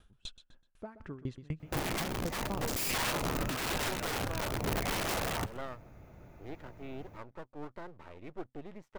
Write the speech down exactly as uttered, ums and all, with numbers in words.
Factories making harmful products. ही खातीर आमकां कोर्टान भायरी पडटली दिसता.